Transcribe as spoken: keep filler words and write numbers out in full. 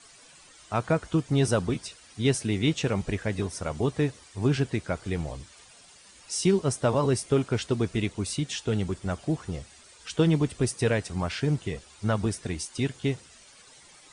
А как тут не забыть, если вечером приходил с работы, выжатый как лимон? Сил оставалось только, чтобы перекусить что-нибудь на кухне, что-нибудь постирать в машинке, на быстрой стирке.